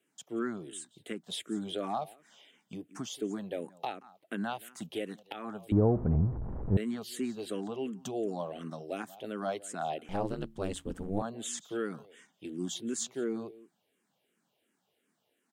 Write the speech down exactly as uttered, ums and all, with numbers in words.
screws. You take the screws off, you push the window up enough to get it out of the opening. Then you'll see there's a little door on the left and the right side held into place with one screw. You loosen the screw,